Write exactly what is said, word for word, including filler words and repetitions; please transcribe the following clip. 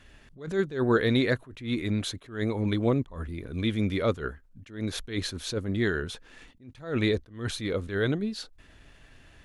Whether there were any equity in securing only one party and leaving the other, during the space of seven years, entirely at the mercy of their enemies?